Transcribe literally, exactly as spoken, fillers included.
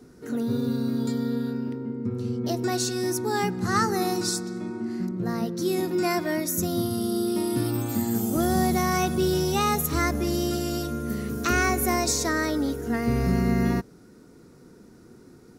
Clean. If my shoes were polished like you've never seen, would I be as happy as a shiny clam?